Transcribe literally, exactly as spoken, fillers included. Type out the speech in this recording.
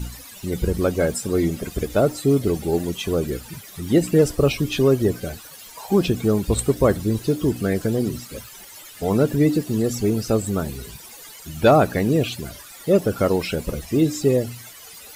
не предлагать свою интерпретацию другому человеку. Если я спрошу человека, хочет ли он поступать в институт на экономиста, он ответит мне своим сознанием: да, конечно, это хорошая профессия,